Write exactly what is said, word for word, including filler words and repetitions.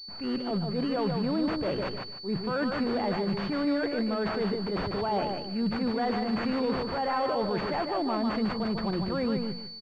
Speed of video viewing space, referred to as interior immersive display. U two residency will spread out over several months in twenty twenty-three.